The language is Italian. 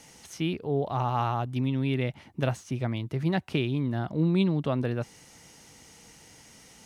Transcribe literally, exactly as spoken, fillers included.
sì, o a diminuire drasticamente, fino a che in un minuto andrete a